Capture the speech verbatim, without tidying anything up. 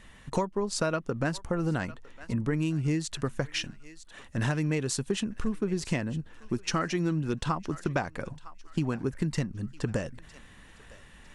The corporal sat up the best part of the night in bringing his to perfection, and having made a sufficient proof of his cannon, with charging them to the top with tobacco, he went with contentment to bed.